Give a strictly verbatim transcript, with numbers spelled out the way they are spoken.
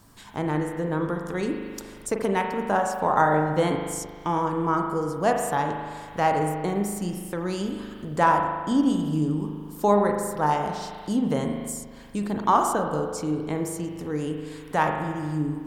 And that is the number three. To connect with us for our events on Monco's website, that is m c three dot e d u forward slash events. You can also go to m c three dot e d u